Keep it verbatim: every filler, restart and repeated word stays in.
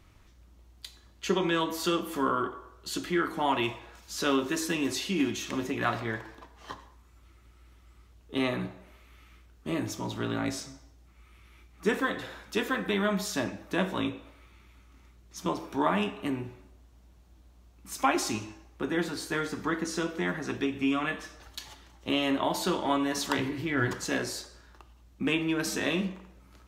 Triple milled soap for superior quality. So this thing is huge. Let me take it out here. And man, it smells really nice. Different, different bay rum scent, definitely. It smells bright and spicy. But there's a, there's a brick of soap there, has a big D on it. And also on this right here, it says Made in U S A.